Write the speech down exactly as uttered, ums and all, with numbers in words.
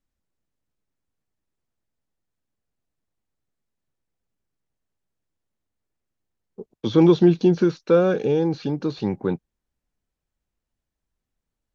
Pues en dos mil quince está en ciento cincuenta.